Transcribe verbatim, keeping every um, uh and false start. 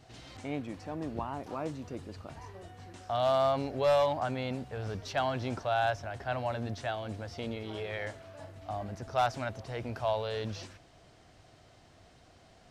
Andrew, tell me why, why did you take this class? Um, well, I mean, it was a challenging class and I kind of wanted to challenge my senior year. Um, it's a class I'm going to have to take in college.